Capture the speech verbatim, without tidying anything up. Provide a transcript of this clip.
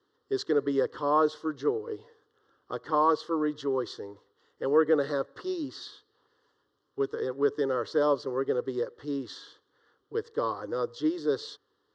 It's going to be a cause for joy, a cause for rejoicing, and we're going to have peace within ourselves, and we're going to be at peace with God. Now, Jesus